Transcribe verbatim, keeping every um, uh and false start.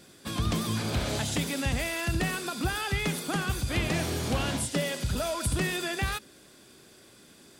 I'm shaking the hand and my blood is pumping. One step closer than I.